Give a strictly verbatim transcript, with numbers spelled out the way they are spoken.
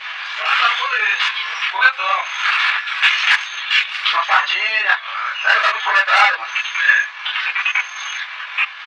Foguetão. Uma sardinha. É, tá no foguetário, mano. É.